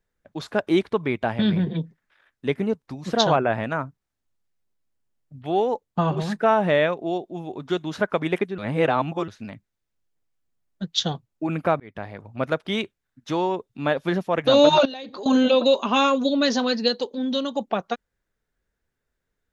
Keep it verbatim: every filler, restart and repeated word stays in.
उसका एक तो बेटा है हम्म मेन। हम्म हम्म, लेकिन जो दूसरा अच्छा। वाला है ना, वो हाँ हाँ। उसका है, वो, वो जो दूसरा कबीले के जो है राम बोल उसने, अच्छा। उनका बेटा है वो, मतलब कि जो, मैं फिर से फॉर एग्जांपल मैं, तो लाइक उन लोगों, हाँ वो मैं समझ गया, तो उन दोनों को पता